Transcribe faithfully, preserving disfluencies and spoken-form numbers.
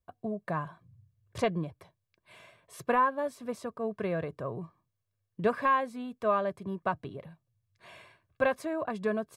U K. Předmět. Zpráva s vysokou prioritou. Dochází toaletní papír. Pracuju až do noci